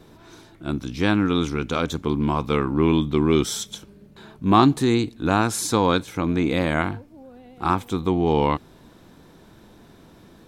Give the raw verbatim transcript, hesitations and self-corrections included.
and the General's redoubtable mother ruled the roost. Monty last saw it from the air after the war.